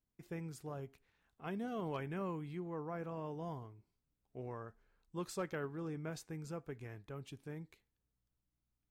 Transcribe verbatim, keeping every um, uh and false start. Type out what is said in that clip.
things like, I know, I know, you were right all along. Or, looks like I really messed things up again, don't you think?